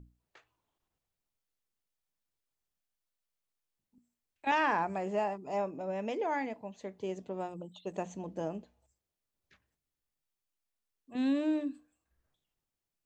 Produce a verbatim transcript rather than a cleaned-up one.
Ah, mas é, é, é melhor, né? Com certeza, provavelmente você tá se mudando. Hum,